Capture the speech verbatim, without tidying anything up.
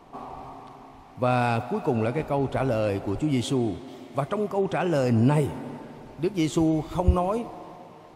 Và cuối cùng là cái câu trả lời của Chúa Giêsu. Và trong câu trả lời này, Đức Giêsu không nói